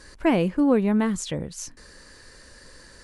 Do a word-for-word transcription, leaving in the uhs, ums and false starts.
Pray, who were your masters?